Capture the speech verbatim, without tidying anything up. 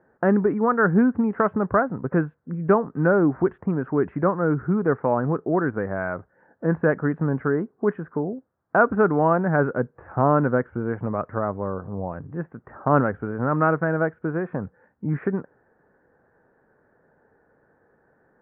And but you wonder, who can you trust in the present? Because you don't know which team is which. You don't know who they're following, what orders they have. And so that creates some intrigue, which is cool. Episode one has a ton of exposition about Traveler one. Just a ton of exposition. I'm not a fan of exposition. You shouldn't...